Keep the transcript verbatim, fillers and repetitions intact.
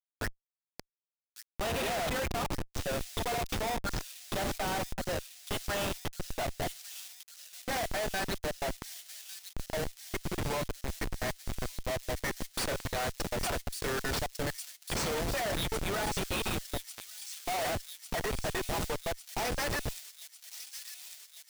Like a yeah. curiosity, so what else more, just size, the range, stuff that. Yeah, I imagine that. I think we love it. So guys, like absurd or something. So yeah, you you actually need. Oh, I did I did want to. I imagine.